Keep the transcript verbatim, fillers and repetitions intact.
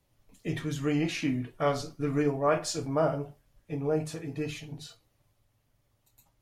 It was reissued as "The Real Rights of Man" in later editions.